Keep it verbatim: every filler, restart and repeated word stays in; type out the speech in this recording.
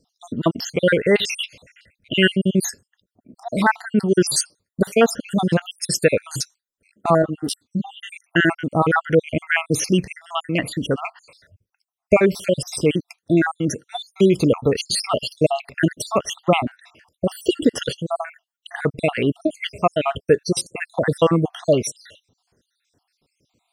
months ago-ish, and what happened was the first week on the stairs, um, and our Labrador were sleeping right next to each other, both fell asleep, and moved a little bit, she touched the leg, and it touched the run. I think it touched the run in her belly, not very hard, but just in quite a vulnerable place.